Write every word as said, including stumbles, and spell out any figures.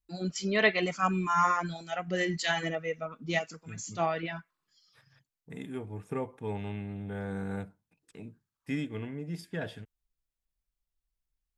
un signore che le fa a mano, una roba del genere aveva dietro come Mhm. storia. E io purtroppo non... eh, ti dico, non mi dispiace,